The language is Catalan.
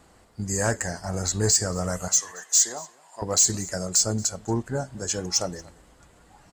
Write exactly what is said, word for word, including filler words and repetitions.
Diaca a l'Església de la Resurrecció o Basílica del Sant Sepulcre de Jerusalem.